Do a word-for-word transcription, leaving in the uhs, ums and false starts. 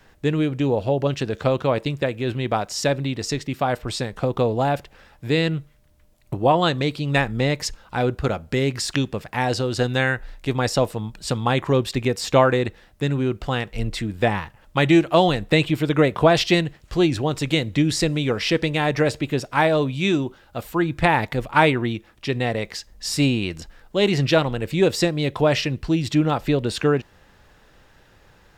Then we would do a whole bunch of the cocoa. I think that gives me about seventy to sixty-five percent cocoa left. Then while I'm making that mix, I would put a big scoop of Azos in there, give myself a, some microbes to get started. Then we would plant into that. My dude Owen, thank you for the great question. Please, once again, do send me your shipping address because I owe you a free pack of Irie Genetics seeds. Ladies and gentlemen, if you have sent me a question, please do not feel discouraged.